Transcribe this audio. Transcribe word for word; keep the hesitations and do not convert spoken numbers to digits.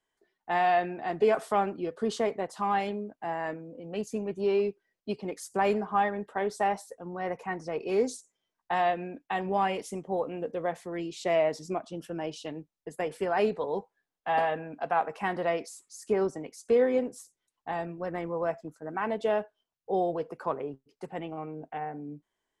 um, and be upfront. You appreciate their time um, in meeting with you. You can explain the hiring process and where the candidate is, um, and why it's important that the referee shares as much information as they feel able um, about the candidate's skills and experience um, when they were working for the manager or with the colleague, depending on um,